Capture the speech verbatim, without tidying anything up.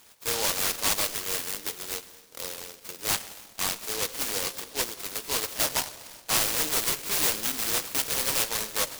所以我才抓到这个年检这个呃指标啊，结果记者是过去准备做个采访啊，人家没听见你已经出现一个麦克风说